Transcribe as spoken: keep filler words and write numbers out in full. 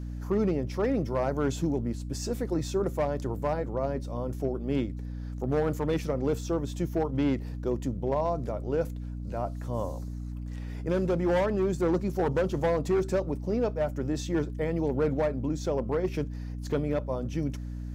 recruiting and training drivers who will be specifically certified to provide rides on Fort Meade. For more information on Lyft service to Fort Meade, go to blog dot lyft dot com. In M W R news, they're looking for a bunch of volunteers to help with cleanup after this year's annual Red, White, and Blue celebration. It's coming up on June twentieth.